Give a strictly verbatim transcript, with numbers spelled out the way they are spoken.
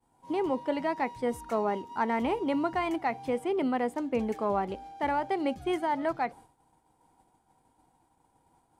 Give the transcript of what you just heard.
ముక్కలుగా కట్ చేసుకోవాలి. అలానే నిమ్మకాయని కట్ చేసి నిమ్మరసం పిండుకోవాలి. తర్వాత మిక్సీ జార్లో కట్